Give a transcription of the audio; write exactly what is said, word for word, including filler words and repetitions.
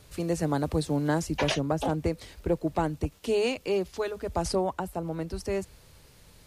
fin de semana pues una situación bastante preocupante. ¿Qué eh, fue lo que pasó hasta el momento ustedes?